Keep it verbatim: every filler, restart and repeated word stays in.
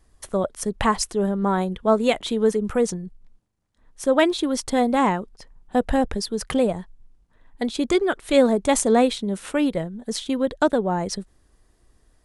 thoughts had passed through her mind while yet she was in prison. So when she was turned out, her purpose was clear, and she did not feel her desolation of freedom as she would otherwise have.